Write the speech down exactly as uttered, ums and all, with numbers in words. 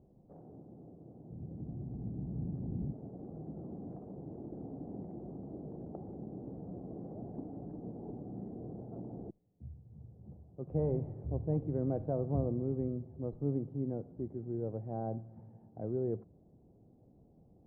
Okay, well, thank you very much. That was one of the moving, most moving keynote speakers we've ever had. I really appreciate